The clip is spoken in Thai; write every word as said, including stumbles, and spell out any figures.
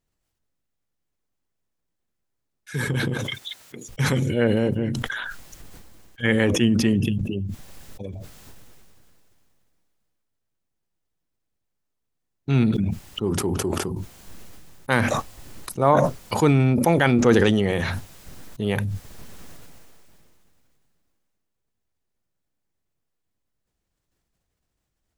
เออเออเออเออจริงจริงจริงจริงอืมอืมถูกถูกถูกถูกอ่ะแล้วคุณป้องกันตัวจากลิงยังไงอะอย่างเงี้ย